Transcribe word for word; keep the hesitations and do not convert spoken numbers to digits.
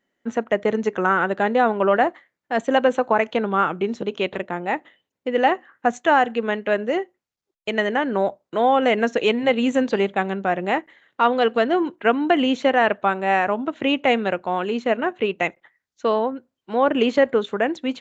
கான்செப்ட்ட தெரிஞ்சுக்கலாம். அதுக்காண்டி அவங்களோட அ சிலபஸ குறைக்கணுமா? அப்படின்னு சொல்லி கேட்டிருக்காங்க. இதுல ஃபர்ஸ்ட் ஆர்குமென்ட் வந்து என்னதுன்னா, நோ. நோல என்ன சொ என்ன ரீசன் சொல்லியிருக்காங்கன்னு பாருங்க. அவங்களுக்கு வந்து ரொம்ப லீஷரா இருப்பாங்க. ரொம்ப ஃப்ரீ டைம் இருக்கும். லீஷர்னா free time. So more leisure two students which